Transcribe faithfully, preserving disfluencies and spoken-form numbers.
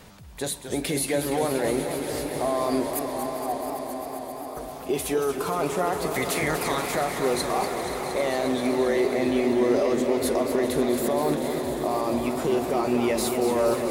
just in case you guys are wondering, um, if your contract, if your two-year contract was up and you were and you were eligible to upgrade to a new phone, um, you could have gotten the S four